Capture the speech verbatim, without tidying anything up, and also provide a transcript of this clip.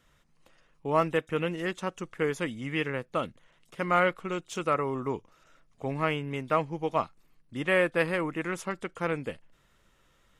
오한 대표는 일 차 투표에서 이 위를 했던 케말 클루츠다로울루 공화인민당 후보가 미래에 대해 우리를 설득하는데